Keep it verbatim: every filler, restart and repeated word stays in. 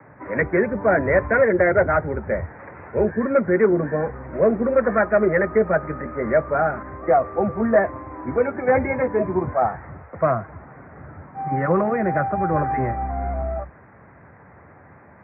எனக்கு எதுக்குப்பா நேத்தால ரெண்டாயிரம் ரூபாய் காசு கொடுத்தேன். உன் குடும்பம் பெரிய குடும்பம், உன் குடும்பத்தை பார்க்காம எனக்கே பாத்துக்கிட்டு இருக்கேன். ஏப்பா உன் புள்ள இவனுக்கு வேண்டியதே செஞ்சு கொடுப்பா. அப்பா எவ்வளவோ எனக்கு கஷ்டப்பட்டு வளர்த்தீங்க.